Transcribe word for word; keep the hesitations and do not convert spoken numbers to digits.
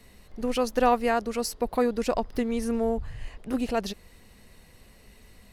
Dużo zdrowia, dużo spokoju, dużo optymizmu, długich lat życia.